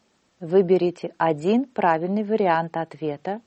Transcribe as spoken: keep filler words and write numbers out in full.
Выберите один правильный вариант ответа